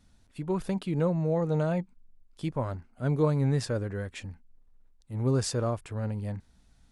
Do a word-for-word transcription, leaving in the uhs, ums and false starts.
If you both think you know more than I, keep on. I'm going in this other direction." And Willis set off to run again.